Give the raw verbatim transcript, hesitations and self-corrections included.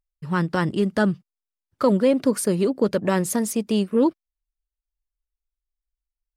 hoàn toàn yên tâm. Cổng game thuộc sở hữu của tập đoàn Sun City Group.